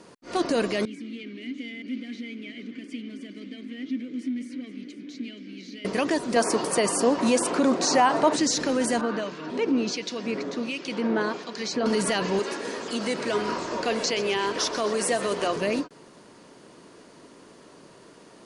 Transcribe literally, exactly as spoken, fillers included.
Po to organizujemy te wydarzenia edukacyjno-zawodowe, żeby uzmysłowić uczniowi, że droga do sukcesu jest krótsza poprzez szkołę zawodową. Pewniej się człowiek czuje, kiedy ma określony zawód i dyplom ukończenia szkoły zawodowej.